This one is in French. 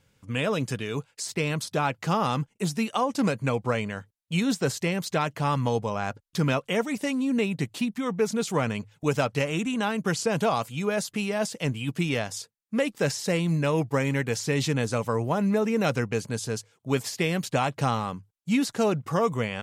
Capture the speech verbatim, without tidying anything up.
Mailing to do, Stamps dot com is the ultimate no-brainer. Use the Stamps dot com mobile app to mail everything you need to keep your business running with up to eighty-nine percent off U S P S and U P S. Make the same no-brainer decision as over one million other businesses with Stamps dot com. Use code PROGRAM